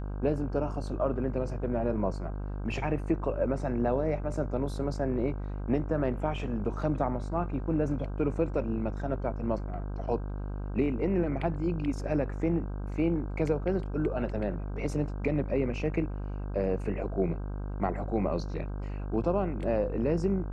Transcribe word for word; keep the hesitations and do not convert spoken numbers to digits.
لازم ترخص الارض اللي انت مثلا هتبني عليها المصنع. مش عارف في ق- مثلا لوائح مثلا تنص مثلا ان ايه، ان انت ما ينفعش الدخان بتاع مصنعك يكون لازم تحط له فلتر للمدخنه بتاعه المصنع تحط. ليه؟ لان لما حد يجي يسالك فين فين كذا وكذا تقول له انا تمام، بحيث ان انت تتجنب اي مشاكل آه، في الحكومه، مع الحكومه قصدي يعني. وطبعا آه، لازم